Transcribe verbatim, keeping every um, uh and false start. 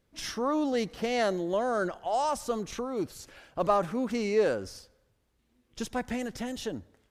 truly can learn awesome truths about who he is just by paying attention